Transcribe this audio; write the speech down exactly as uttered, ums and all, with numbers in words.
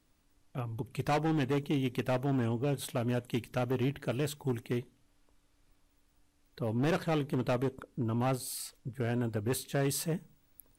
अब किताबों में देखिए, ये किताबों में होगा, इस्लामियात की किताबें रीड कर ले स्कूल के, तो मेरे ख्याल के मुताबिक नमाज जो है ना द बेस्ट चॉइस है।